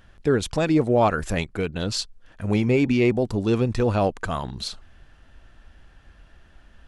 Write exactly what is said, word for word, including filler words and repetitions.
There is plenty of water, thank goodness, and we may be able to live until help comes.